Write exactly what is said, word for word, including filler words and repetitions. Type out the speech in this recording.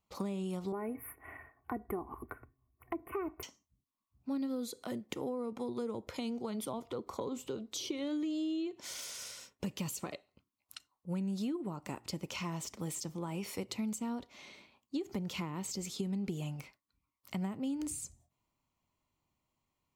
play of life, a dog, a cat. One of those adorable little penguins off the coast of Chile. But guess what? When you walk up to the cast list of life, it turns out you've been cast as a human being. And that means